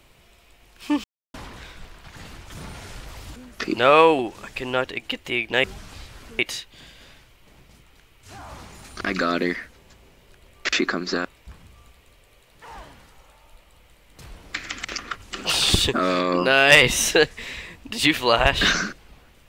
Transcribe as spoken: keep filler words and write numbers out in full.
No, I cannot get the ignite. I got her. She comes out. Oh. Nice. Did you flash?